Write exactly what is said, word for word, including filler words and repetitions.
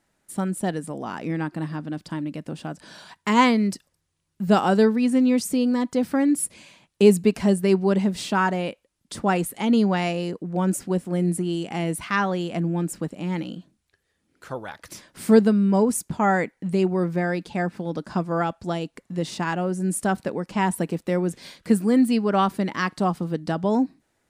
sunset is a lot. You're not going to have enough time to get those shots. And the other reason you're seeing that difference is because they would have shot it twice anyway, once with Lindsay as Hallie and once with Annie. Correct. For the most part, they were very careful to cover up like the shadows and stuff that were cast. Like if there was, because Lindsay would often act off of a double.